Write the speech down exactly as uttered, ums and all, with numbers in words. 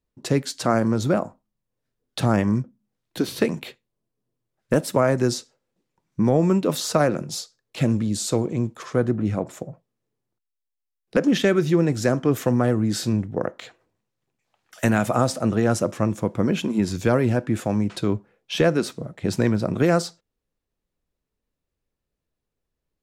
takes time as well. Time to think. That's why this moment of silence can be so incredibly helpful. Let me share with you an example from my recent work. And I've asked Andreas upfront for permission. He is very happy for me to share this work. His name is Andreas.